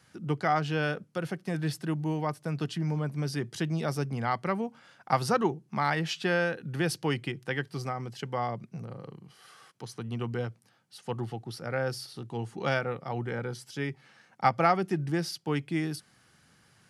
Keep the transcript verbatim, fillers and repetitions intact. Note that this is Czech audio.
dokáže perfektně distribuovat ten točivý moment mezi přední a zadní nápravu a vzadu má ještě dvě spojky, tak jak to známe třeba v poslední době z Fordu Focus R S, Golfu R, Audi R S tři a právě ty dvě spojky